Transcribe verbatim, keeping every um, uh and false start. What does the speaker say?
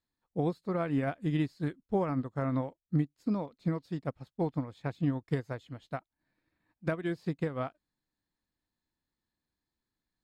オーストラリア、イギリス、ポーランドからのみっつの血のついたパスポートの写真を掲載しました。ダブリューシーケー は